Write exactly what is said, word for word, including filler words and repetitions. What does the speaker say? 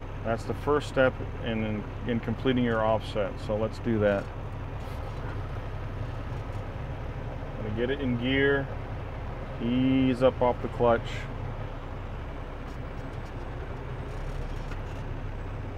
That's the first step in, in, in completing your offset. So let's do that. I'm going to get it in gear, ease up off the clutch.